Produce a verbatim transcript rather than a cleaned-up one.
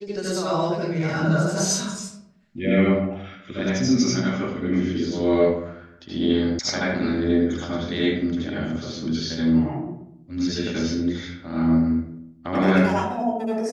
das war auch irgendwie anders als das. Ja, vielleicht sind es einfach irgendwie so die Zeiten, in denen wir gerade leben, die einfach so ein bisschen unsicher sind. Ähm, aber ja.